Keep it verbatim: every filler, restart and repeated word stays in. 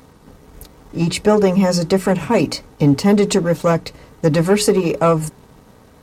Each building has a different height, intended to reflect the diversity of